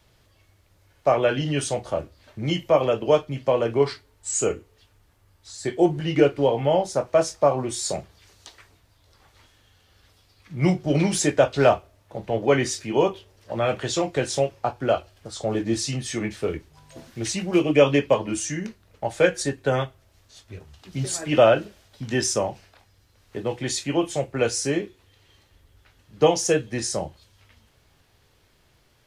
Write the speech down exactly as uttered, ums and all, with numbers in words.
par la ligne centrale, ni par la droite, ni par la gauche, seul. C'est obligatoirement, ça passe par le sang. Nous, pour nous, c'est à plat. Quand on voit les sphirotes, on a l'impression qu'elles sont à plat, parce qu'on les dessine sur une feuille. Mais si vous les regardez par-dessus, en fait, c'est un, une spirale qui descend. Et donc les sphirotes sont placées dans cette descente.